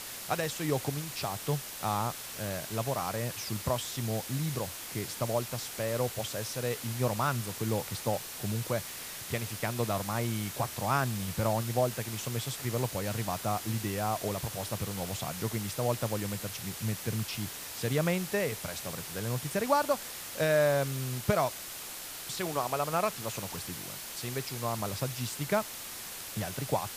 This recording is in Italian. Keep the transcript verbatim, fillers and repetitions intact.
Adesso io ho cominciato a eh, lavorare sul prossimo libro, che stavolta spero possa essere il mio romanzo, quello che sto comunque pianificando da ormai quattro anni, però ogni volta che mi sono messo a scriverlo poi è arrivata l'idea o la proposta per un nuovo saggio, quindi stavolta voglio metterci, mettermici seriamente e presto avrete delle notizie a riguardo. Ehm, però se uno ama la narrativa sono questi due, se invece uno ama la saggistica, gli altri quattro